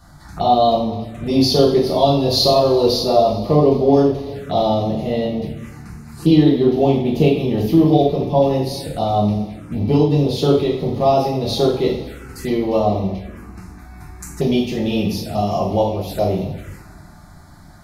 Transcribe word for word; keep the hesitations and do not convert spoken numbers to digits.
um, these circuits on this solderless um, proto board, um, and here you're going to be taking your through-hole components, um, building the circuit, comprising the circuit to, um, to meet your needs uh, of what we're studying.